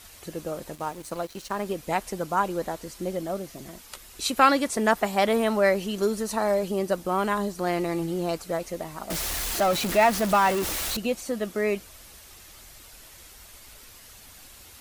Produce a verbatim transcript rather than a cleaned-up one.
to the door with the body. So, like, she's trying to get back to the body without this nigga noticing her. She finally gets enough ahead of him where he loses her. He ends up blowing out his lantern, and he heads back to the house. So she grabs the body. She gets to the bridge.